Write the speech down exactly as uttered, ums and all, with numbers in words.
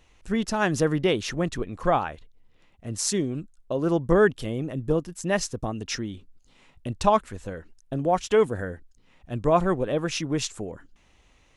Three times every day she went to it and cried. And soon a little bird came and built its nest upon the tree, and talked with her, and watched over her, and brought her whatever she wished for.